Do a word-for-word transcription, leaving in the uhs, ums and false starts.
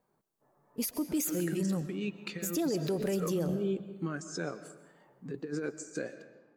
Искупи свою вину. Сделай доброе дело.